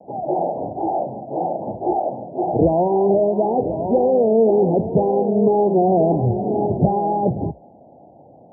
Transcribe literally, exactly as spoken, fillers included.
Wrong about